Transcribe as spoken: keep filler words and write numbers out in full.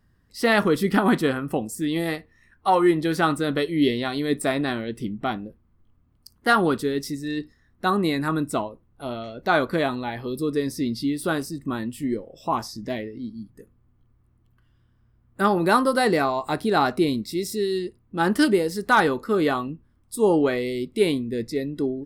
现在回去看会觉得很讽刺，因为奥运就像真的被预言一样，因为灾难而停办了。但我觉得其实当年他们找呃大有克洋来合作这件事情，其实算是蛮具有划时代的意义的。然后我们刚刚都在聊 Akira 的电影，其实蛮特别的是大有克洋作为电影的监督，